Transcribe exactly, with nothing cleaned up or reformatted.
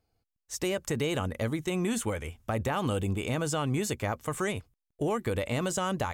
Stay up to date on everything newsworthy by downloading the Amazon Music app for free or go to amazon dot